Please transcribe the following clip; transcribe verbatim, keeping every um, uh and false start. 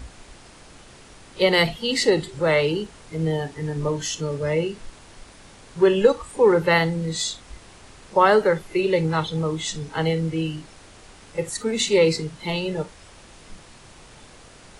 in a heated way, in a, an emotional way, will look for revenge while they're feeling that emotion and in the excruciating pain of